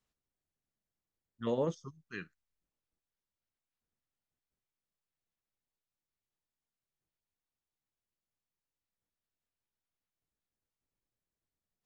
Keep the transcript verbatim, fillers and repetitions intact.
No, súper.